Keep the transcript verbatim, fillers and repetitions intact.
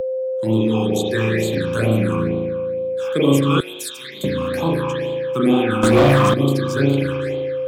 Although it's days to Benjamin, the most great to ecology, the man whose life is most exemplary.